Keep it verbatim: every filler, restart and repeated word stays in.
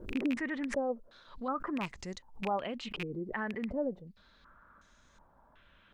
He considered himself well-connected, well-educated, and intelligent.